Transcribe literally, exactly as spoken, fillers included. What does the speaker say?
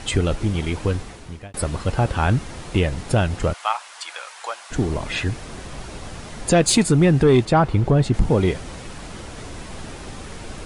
娶了逼你离婚，你该怎么和他谈？点赞转发，记得关注老师。在妻子面对家庭关系破裂